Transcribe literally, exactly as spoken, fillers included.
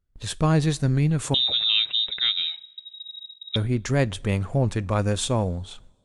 despises the meaner form, though he dreads being haunted by their souls.